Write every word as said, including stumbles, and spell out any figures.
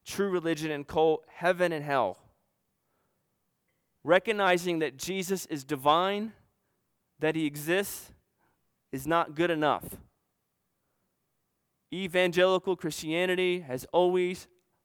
true religion and call heaven and hell. Recognizing that Jesus is divine, that he exists, is not good enough. Evangelical Christianity has always